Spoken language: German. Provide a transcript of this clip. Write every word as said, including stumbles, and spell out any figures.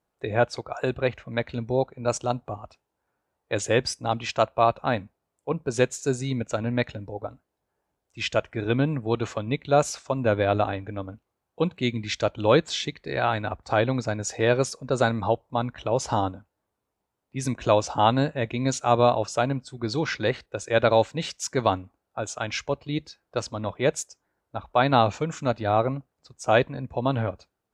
der Herzog Albrecht von Mecklenburg in das Land Barth. Er selbst nahm die Stadt Barth ein und besetzte sie mit seinen Mecklenburgern. Die Stadt Grimmen wurde von Niklas von der Werle eingenommen, und gegen die Stadt Leutz schickte er eine Abteilung seines Heeres unter seinem Hauptmann Klaus Hane. Diesem Klaus Hane erging es aber auf seinem Zuge so schlecht, dass er darauf nichts gewann, als ein Spottlied, das man noch jetzt, nach beinahe fünfhundert Jahren, zu Zeiten in Pommern hört.